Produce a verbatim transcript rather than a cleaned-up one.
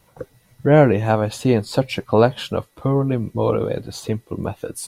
Rarely have I seen such a collection of poorly motivated simple methods.